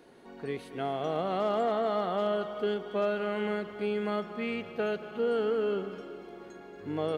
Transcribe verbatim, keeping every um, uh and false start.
कृष्णात् परम किमपि तत्